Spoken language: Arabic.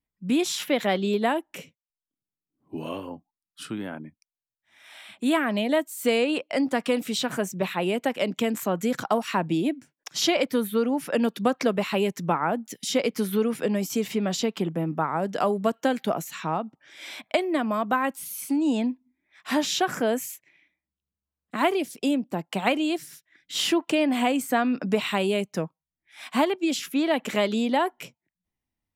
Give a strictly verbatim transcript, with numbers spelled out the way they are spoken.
بيشفي غليلك. واو، شو يعني؟ يعني let's say أنت كان في شخص بحياتك، إن كان صديق أو حبيب، شاءت الظروف إنه تبطلوا بحياة بعض، شاءت الظروف إنه يصير في مشاكل بين بعض أو بطلتوا أصحاب، إنما بعد سنين هالشخص عرف قيمتك، عرف شو كان هيثم بحياته. هل بيشفي لك غليلك؟